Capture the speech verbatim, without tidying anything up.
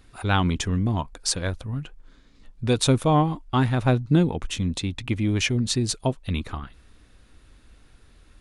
Allow me to remark, Sir Ethelred, that so far I have had no opportunity to give you assurances of any kind.